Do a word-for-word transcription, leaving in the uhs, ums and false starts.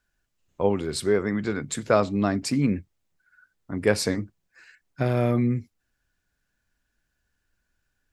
How old is this? I think we did it in two thousand nineteen, I'm guessing. Um,